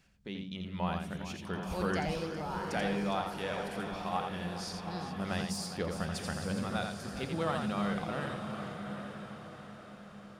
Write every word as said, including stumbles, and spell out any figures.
be in my friendship group through daily life, daily life, yeah, or through partners, mm. my mates, girlfriends, friends, or anything like that. For people where I know, I don't,